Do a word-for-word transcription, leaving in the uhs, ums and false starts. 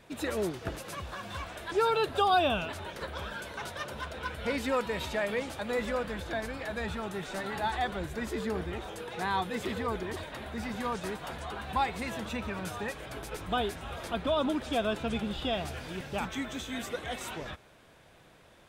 Eat it all. You're on a diet. Here's your dish, Jamie, and there's your dish, Jamie, and there's your dish, Jamie. Now, Evans, this is your dish. Now, this is your dish. This is your dish. Mike, here's some chicken on a stick. Mate, I've got them all together so we can share. Yeah. Did you just use the S word?